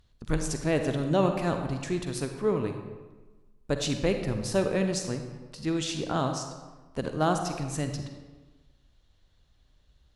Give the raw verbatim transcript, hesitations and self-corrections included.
The prince declared that on no account would he treat her so cruelly. But she begged him so earnestly to do as she asked that at last he consented.